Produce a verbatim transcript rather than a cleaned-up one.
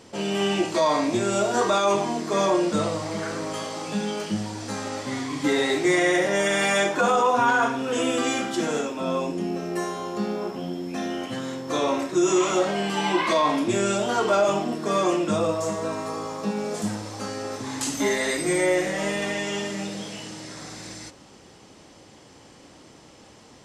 Còn nhớ bóng con đò về nghe câu hát lý chờ mong. Còn thương còn nhớ bóng con đò về nghe